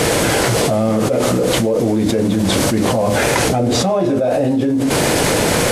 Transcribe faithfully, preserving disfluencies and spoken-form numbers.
Uh, that, that's what all these engines require. And the size of that engine